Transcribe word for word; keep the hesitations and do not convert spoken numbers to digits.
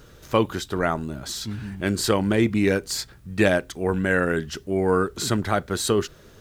focused around this. Mm-hmm. And so maybe it's debt or marriage or some type of social